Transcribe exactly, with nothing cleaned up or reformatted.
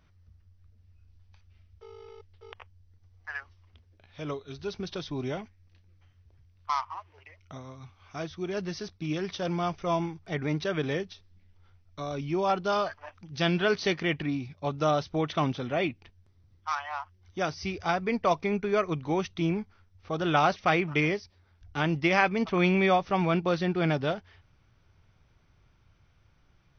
Hello hello, is this Mister Surya? हाँ हाँ बोलिए. Uh, hi Surya, this is P L Sharma from Adventure Village. Uh, you are the General Secretary of the Sports Council, right? हाँ yeah. Yeah, see, I have been talking to your Udghosh team for the last five days and they have been throwing me off from one person to another.